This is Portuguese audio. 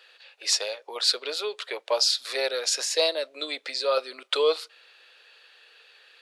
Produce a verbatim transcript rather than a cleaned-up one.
Isso é ouro sobre azul, porque eu posso ver essa cena no episódio no todo